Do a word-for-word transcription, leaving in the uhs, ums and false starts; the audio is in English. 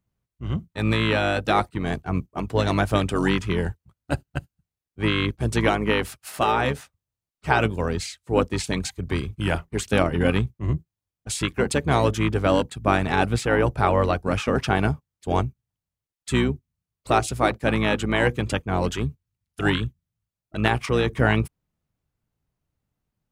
mm-hmm. in the uh, document, I'm I'm pulling on my phone to read here. The Pentagon gave five categories for what these things could be. Yeah. Here's what they are. You ready? Mm-hmm. A secret technology developed by an adversarial power like Russia or China. That's one. Two, classified cutting-edge American technology. Three, a naturally occurring